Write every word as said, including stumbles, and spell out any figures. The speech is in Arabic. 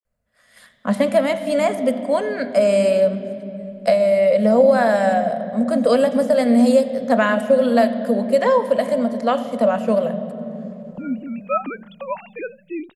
عشان كمان في ناس بتكون آه، آه، اللي هو ممكن تقول لك مثلا ان هي تبع شغلك وكده، وفي الاخر ما تطلعش تبع شغلك.